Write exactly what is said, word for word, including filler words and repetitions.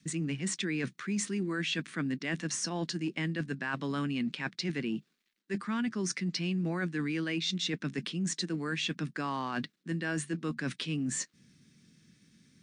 the history of priestly worship from the death of Saul to the end of the Babylonian captivity, the Chronicles contain more of the relationship of the kings to the worship of God than does the Book of Kings.